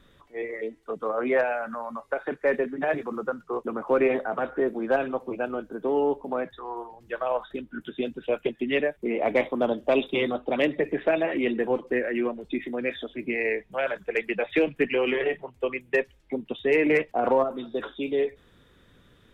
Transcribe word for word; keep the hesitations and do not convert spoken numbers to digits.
Eh, esto todavía no, no está cerca de terminar y por lo tanto lo mejor es, aparte de cuidarnos, cuidarnos entre todos, como ha hecho un llamado siempre el presidente Sebastián Piñera. Eh, acá es fundamental que nuestra mente esté sana y el deporte ayuda muchísimo en eso, así que nuevamente la invitación doble u doble u doble u punto mindep punto c l, arroba mindep chile.